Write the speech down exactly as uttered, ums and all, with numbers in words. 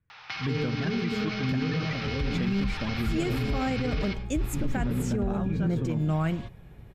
Viel Freude und Inspiration mit den neuen